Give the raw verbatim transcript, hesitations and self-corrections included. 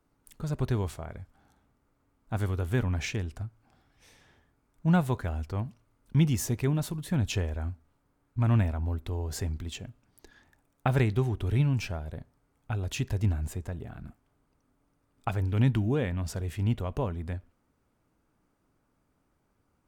Cosa potevo fare? Avevo davvero una scelta? Un avvocato mi disse che una soluzione c'era, ma non era molto semplice. Avrei dovuto rinunciare alla cittadinanza italiana. Avendone due, non sarei finito apolide.